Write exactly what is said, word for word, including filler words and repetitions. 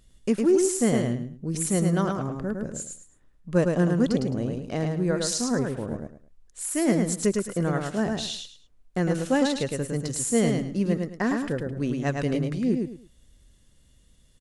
If we sin, we sin not on purpose, but unwittingly, and we are sorry for it. Sin sticks in our flesh, and the flesh gets us into sin even after we have been imbued